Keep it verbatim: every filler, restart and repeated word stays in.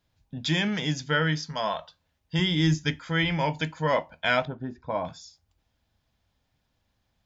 Jim is very smart. He is the cream of the crop out of his class.